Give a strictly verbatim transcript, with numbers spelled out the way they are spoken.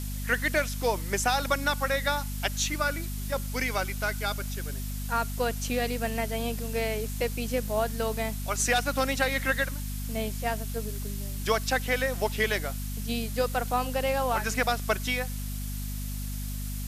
Cricketers को मिसाल बनना पड़ेगा, अच्छी वाली या बुरी वाली, ताकि आप अच्छे बने? आपको अच्छी वाली बनना चाहिए, क्योंकि इससे पीछे बहुत लोग हैं। और सियासत होनी चाहिए क्रिकेट में? नहीं, सियासत तो बिल्कुल नहीं। जो अच्छा खेले वो खेलेगा जी, जो परफॉर्म करेगा वो। और जिसके पास पर्ची है